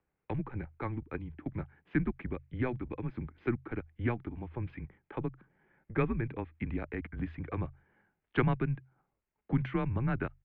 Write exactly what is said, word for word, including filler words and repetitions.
ꯑꯃꯨꯛ ꯍꯟꯅ ꯀꯥꯡꯂꯨꯞ ꯑꯅꯤ ꯊꯣꯛꯅ ꯁꯦꯝꯗꯣꯛꯈꯤꯕ ꯌꯥꯎꯗꯕ ꯑꯃꯁꯨꯡ ꯁꯔꯨꯛ ꯈꯔ ꯌꯥꯎꯗꯕ ꯃꯐꯝꯁꯤꯡ ꯊꯕꯛ ꯒꯚꯔꯟꯃꯦꯟꯠ ꯑꯣꯐ ꯏꯟꯗꯤꯌꯥ ꯑꯦꯛ ꯂꯤꯁꯤꯡ ꯑꯃ ꯆꯃꯥꯄꯟ ꯀꯨꯟꯊ꯭ꯔꯥ ꯃꯉꯥꯗ